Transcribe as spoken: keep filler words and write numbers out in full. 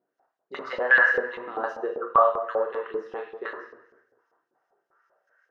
The General Assembly passed the above noted restrictions.